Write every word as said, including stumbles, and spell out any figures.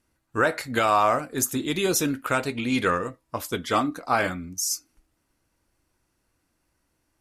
Wreck-Gar is the idiosyncratic leader of the Junk Irons.